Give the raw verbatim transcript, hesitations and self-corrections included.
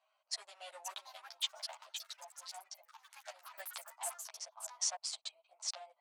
So they made a wooden image for Beckett to represent him, and inflicted the penalties upon the substitute instead.